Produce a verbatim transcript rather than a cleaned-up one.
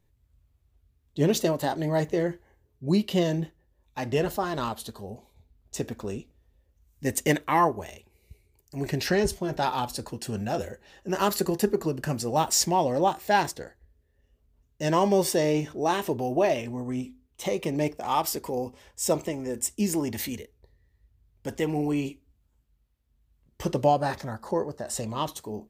Do you understand what's happening right there? We can identify an obstacle, typically, that's in our way, and we can transplant that obstacle to another, and the obstacle typically becomes a lot smaller, a lot faster, in almost a laughable way, where we take and make the obstacle something that's easily defeated. But then when we put the ball back in our court with that same obstacle,